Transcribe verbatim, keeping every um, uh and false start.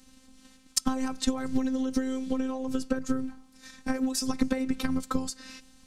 I have two. I have one in the living room, one in Oliver's bedroom. Uh, it works as like a baby cam, of course.